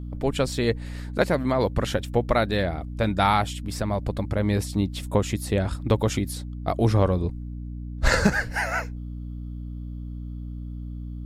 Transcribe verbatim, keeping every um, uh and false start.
Počasie zatiaľ by malo pršať v Poprade a ten dážď by sa mal potom premiestniť v Košiciach do Košíc a Užhorodu.